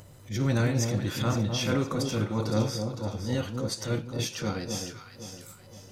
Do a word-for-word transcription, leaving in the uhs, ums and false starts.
Juveniles can be found in shallow coastal waters or near coastal estuaries.